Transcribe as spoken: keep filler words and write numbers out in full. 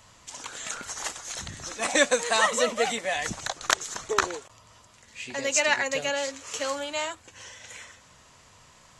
They have a thousand piggy bags. Are they gonna? Are they gonna kill me now?